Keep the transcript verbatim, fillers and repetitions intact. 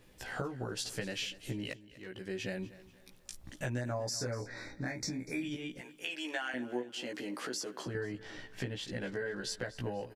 her worst finish in the N P O division. And then also nineteen eighty-eight and eighty-nine world champion Chris O'Cleary finished in a very respectable